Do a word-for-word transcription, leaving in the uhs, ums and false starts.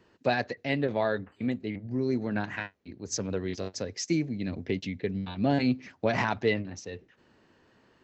But at the end of our agreement, they really were not happy with some of the results. Like, Steve, you know, we paid you a good amount of money. What happened? I said,